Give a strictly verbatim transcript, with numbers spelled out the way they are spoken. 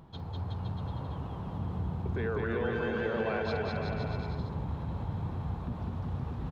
They are real, they are lasting.